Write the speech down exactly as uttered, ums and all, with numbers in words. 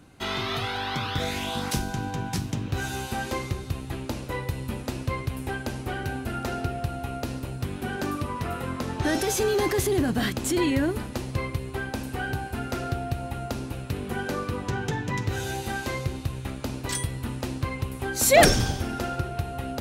私に任せればバッチリよ。シュッ